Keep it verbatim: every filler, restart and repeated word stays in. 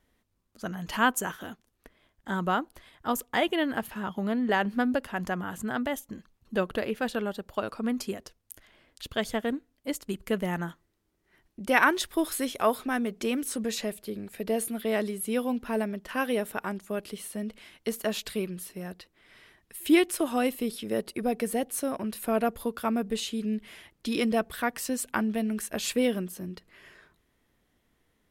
sondern Tatsache. Aber aus eigenen Erfahrungen lernt man bekanntermaßen am besten. Doktor Eva Charlotte Proll kommentiert. Sprecherin ist Wiebke Werner. Der Anspruch, sich auch mal mit dem zu beschäftigen, für dessen Realisierung Parlamentarier verantwortlich sind, ist erstrebenswert. Viel zu häufig wird über Gesetze und Förderprogramme beschieden, die in der Praxis anwendungserschwerend sind.